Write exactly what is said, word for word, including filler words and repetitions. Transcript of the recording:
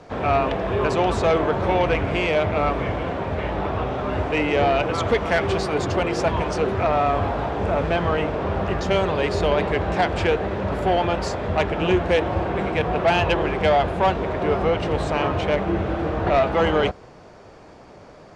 Um, there's also recording here. Um, the uh, there's quick capture, so there's twenty seconds of uh, uh, memory internally, so I could capture performance, I could loop it, we could get the band, everybody to go out front, we could do a virtual sound check, uh, very, very